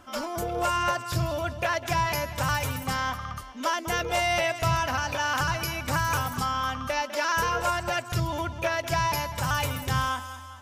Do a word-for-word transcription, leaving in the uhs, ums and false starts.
धुआं छूट जाए ताइना मन में बढ़ल है घमंड जावन टूट जाए ताइना।